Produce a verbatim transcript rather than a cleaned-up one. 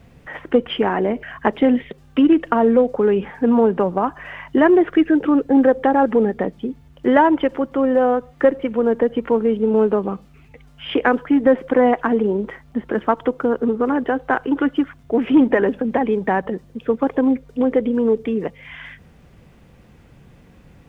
speciale, acel spirit al locului în Moldova, l-am descris într-un îndreptar al bunătății, la începutul cărții Bunătății povești din Moldova. Și am scris despre alint, despre faptul că în zona aceasta, inclusiv cuvintele sunt alintate, sunt foarte multe diminutive.